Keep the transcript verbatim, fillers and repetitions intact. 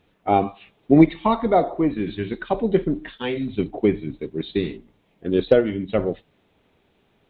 Um, when we talk about quizzes, there's a couple different kinds of quizzes that we're seeing, and there's several, even several